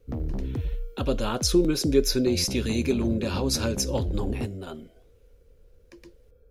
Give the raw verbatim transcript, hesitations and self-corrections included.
Aber dazu müssen wir zunächst die Regelung der Haushaltsordnung ändern.